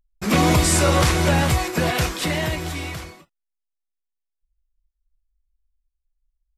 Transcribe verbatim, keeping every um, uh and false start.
Move so fast that I can't keep